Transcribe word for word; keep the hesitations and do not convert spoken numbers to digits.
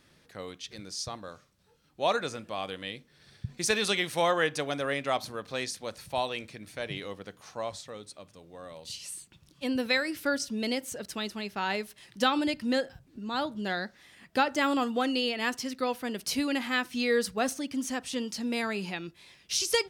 coach in the summer. Water doesn't bother me. He said he was looking forward to when the raindrops were replaced with falling confetti over the crossroads of the world. Jeez. In the very first minutes of twenty twenty-five, Dominic Mil- Mildner got down on one knee and asked his girlfriend of two and a half years, Wesley Conception, to marry him. She said